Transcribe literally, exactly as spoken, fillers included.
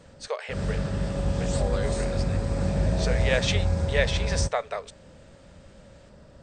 It's got him written, written all over it, hasn't it? So yeah, she yeah she's a standout.